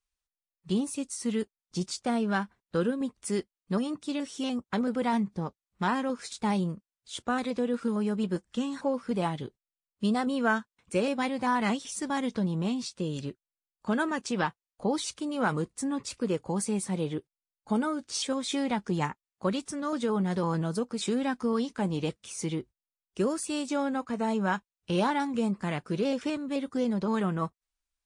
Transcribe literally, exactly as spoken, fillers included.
隣接する自治体は、ドルミッツ、ノインキルヒエン・アムブラント、マーロフシュタイン、シュパールドルフ及び物件豊富である。南は、ゼーバルダー・ライヒスバルトに面している。この町は、公式にはむっつの地区で構成される。このうち小集落や孤立農場などを除く集落を以下に列記する。行政上の課題は、エアランゲンからクレーフェンベルクへの道路の